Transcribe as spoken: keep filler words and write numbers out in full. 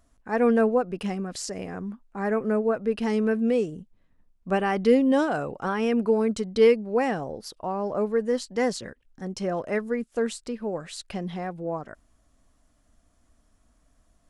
I don't know what became of Sam. I don't know what became of me. But I do know I am going to dig wells all over this desert until every thirsty horse can have water.